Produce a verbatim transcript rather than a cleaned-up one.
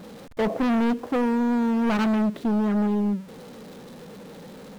Eu comi com lamen que minha mãe